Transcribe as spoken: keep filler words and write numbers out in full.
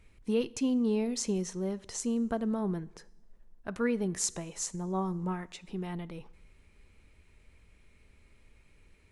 The eighteen years he has lived seem but a moment, a breathing space in the long march of humanity.